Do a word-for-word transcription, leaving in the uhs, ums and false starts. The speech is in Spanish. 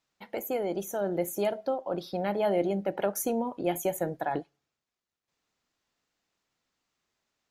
Es una especie de erizo del desierto originaria de Oriente Próximo y Asia Central.